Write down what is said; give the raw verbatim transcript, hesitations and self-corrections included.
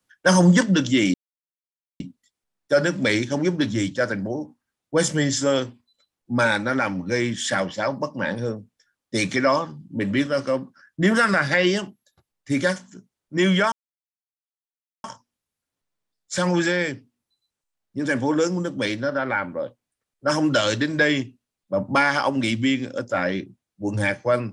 Nó không giúp được gì cho nước Mỹ, không giúp được gì cho thành phố Westminster, mà nó làm gây xào xáo bất mãn hơn. Thì cái đó mình biết đó không. Nếu nó là hay á, thì các New York, San Jose, những thành phố lớn của nước Mỹ nó đã làm rồi. Nó không đợi đến đây mà ba ông nghị viên ở tại quận hạt của anh